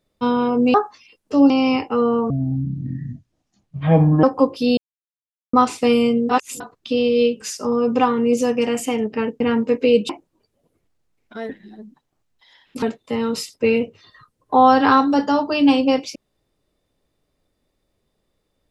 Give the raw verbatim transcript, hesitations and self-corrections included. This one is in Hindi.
मेरा तो है अ, हम लोग कुकी मफिन केक्स और ब्राउनीज वगैरह सेल करते हैं, हम पे पेज अच्छा। करते हैं उस पे। और आप बताओ कोई नई वेब